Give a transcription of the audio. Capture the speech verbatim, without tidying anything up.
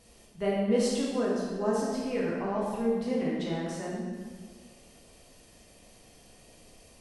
Then Mister Woods wasn't here all through dinner, Jackson.